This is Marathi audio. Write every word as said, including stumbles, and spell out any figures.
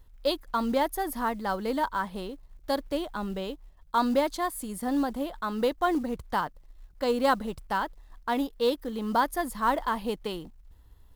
एक आंब्याचं झाड लावलेलं आहे तर ते आंबे आंब्याच्या सीझनमध्ये आंबे पण भेटतात कैऱ्या भेटतात आणि एक लिंबाचं झाड आहे ते